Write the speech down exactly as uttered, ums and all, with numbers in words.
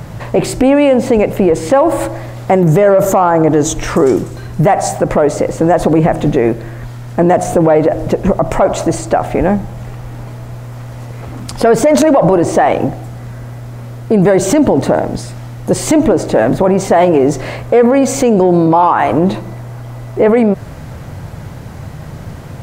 Experiencing it for yourself and verifying it as true. That's the process, and that's what we have to do. And that's the way to, to approach this stuff, you know. So essentially what Buddha's saying, in very simple terms, the simplest terms, what he's saying is every single mind, every